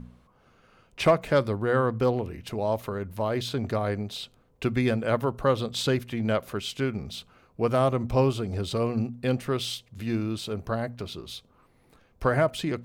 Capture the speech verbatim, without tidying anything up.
Chuck had the rare ability to offer advice and guidance, to be an ever-present safety net for students without imposing his own interests, views, and practices. Perhaps he